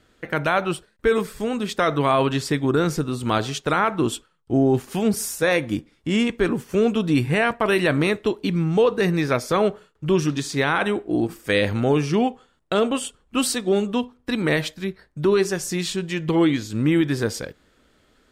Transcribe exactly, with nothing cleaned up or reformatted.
arrecadados pelo Fundo Estadual de Segurança dos Magistrados, o FUNSEG, e pelo Fundo de Reaparelhamento e Modernização do Judiciário, o FERMOJU, ambos do segundo trimestre do exercício de dois mil e dezessete.